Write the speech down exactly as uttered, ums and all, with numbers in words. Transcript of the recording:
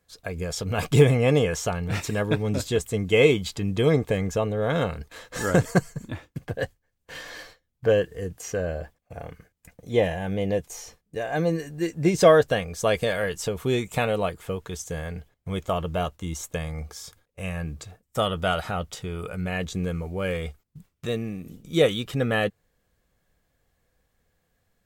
I guess I'm not giving any assignments and everyone's just engaged in doing things on their own. Right. but, but it's, uh, um, yeah, I mean, it's, I mean, th- these are things like, all right, so if we kind of like focused in and we thought about these things and thought about how to imagine them away, then yeah, you can imagine